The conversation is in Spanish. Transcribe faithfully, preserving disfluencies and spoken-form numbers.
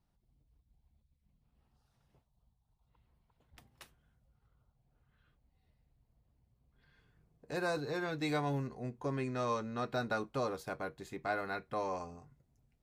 Era, era digamos, un, un cómic no, no tan de autor, o sea, participaron hartos